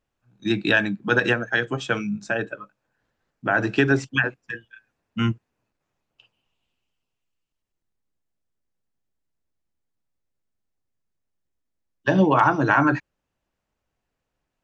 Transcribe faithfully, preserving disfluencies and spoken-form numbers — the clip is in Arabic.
يعني بدأ يعمل حاجات وحشة من ساعتها بقى. بعد كده سمعت ال- مم. لا هو عمل عمل